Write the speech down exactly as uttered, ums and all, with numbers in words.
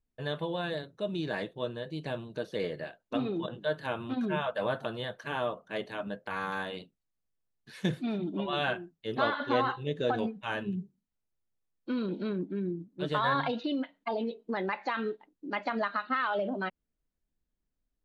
นะเพราะว่าก็มีหลายคนนะที่ทำเกษตรอ่ะบางอืมคนก็อืทำมข้าวแต่ว่าตอนเนี้ยข้าวใครทำมาตาย อืม เพราะว่าอืมอืมเห็นบอกเพราะเกวียนหนึ่งไม่เกินคนหกพันอืม อืมอืมอืมอืมอ๋อเพราะฉะนั้นไอ้ที่อะไรเหมือนมัดจำมัดจำราคาข้าวอะไรประมาณ